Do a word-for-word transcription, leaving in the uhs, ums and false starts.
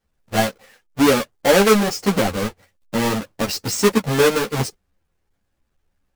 right? We are all in this together, and our specific moment in